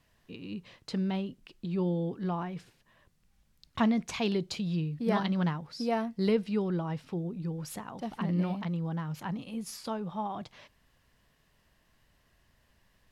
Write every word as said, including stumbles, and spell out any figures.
you to make your life kind of tailored to you, yeah. not anyone else. Yeah. Live your life for yourself Definitely. And not anyone else. And it is so hard.